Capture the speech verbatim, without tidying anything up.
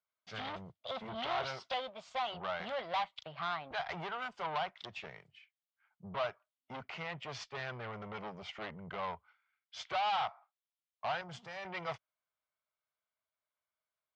See, if you, you stay the same, right. you're left behind. You don't have to like the change, but you can't just stand there in the middle of the street and go, stop, I'm standing a